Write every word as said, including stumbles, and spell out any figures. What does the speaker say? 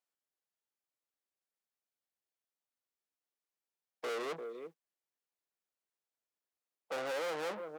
Sí. Ajá, ajá.